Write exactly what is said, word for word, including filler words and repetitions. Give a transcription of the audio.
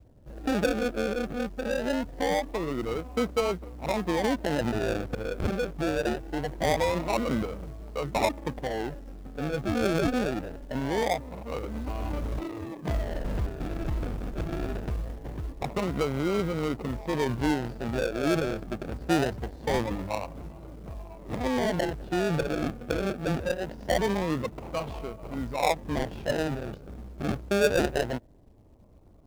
Look at this. This says, I don't see anything in here. I see the Father in heaven. If that's the case, then there's no leader, and we're all good. I think the reason we consider Jesus to be a leader is because he was the servant God. I don't know about you, but, but, but suddenly the pressure comes off my shoulders, and the fear of heaven